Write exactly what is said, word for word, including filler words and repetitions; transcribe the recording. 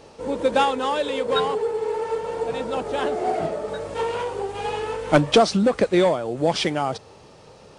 Put it down oil, you go off. There is no chance. And just look at the oil washing out.